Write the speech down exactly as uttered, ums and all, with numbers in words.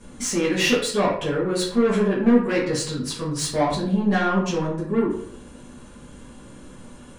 See, the ship's doctor was quartered at no great distance from the spot, and he now joined the group.